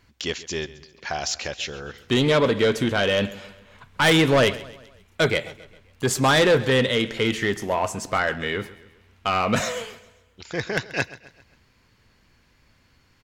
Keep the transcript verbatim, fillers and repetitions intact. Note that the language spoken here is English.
gifted pass catcher. Being able to go to tight end, I like, okay, this might have been a Patriots loss-inspired move. Um,